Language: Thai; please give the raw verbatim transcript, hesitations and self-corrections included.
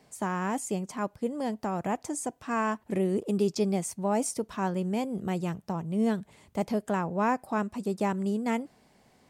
ษาเสียงชาวพื้นเมืองต่อรัฐสภาหรือ Indigenous Voice to Parliament มาอย่างต่อเนื่องแต่เธอกล่าวว่าความพยายามนี้นั้น